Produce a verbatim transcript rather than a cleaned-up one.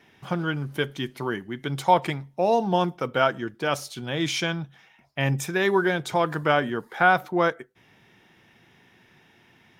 one hundred fifty-three. We've been talking all month about your destination, and today we're going to talk about your pathway.